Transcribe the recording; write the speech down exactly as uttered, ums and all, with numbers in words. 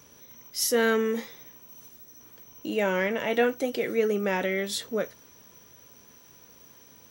some yarn. I don't think it really matters what